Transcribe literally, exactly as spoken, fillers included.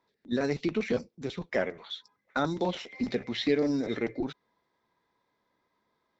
la destitución de sus cargos. Ambos interpusieron el recurso